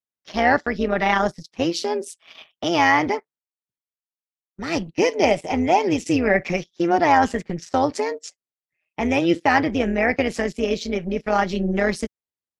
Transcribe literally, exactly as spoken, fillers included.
care for hemodialysis patients, and my goodness. And then you see you were a hemodialysis consultant, and then you founded the American Association of Nephrology Nurses